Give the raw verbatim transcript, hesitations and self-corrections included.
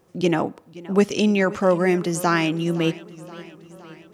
you know, within your program design, you make